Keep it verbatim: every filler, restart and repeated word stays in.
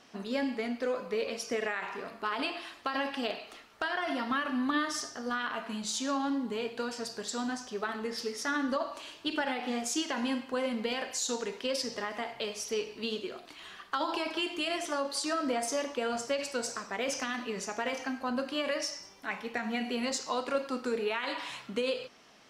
también dentro de este ratio, ¿vale? ¿Para qué? Para llamar más la atención de todas las personas que van deslizando y para que así también pueden ver sobre qué se trata este vídeo. Aunque aquí tienes la opción de hacer que los textos aparezcan y desaparezcan cuando quieres, aquí también tienes otro tutorial de